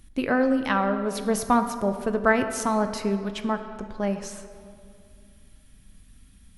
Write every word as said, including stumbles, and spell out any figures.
The early hour was responsible for the bright solitude which marked the place.